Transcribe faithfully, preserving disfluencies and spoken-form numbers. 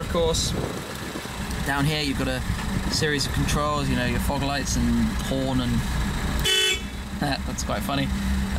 Of course, down here you've got a series of controls, you know, your fog lights and horn, and that's quite funny.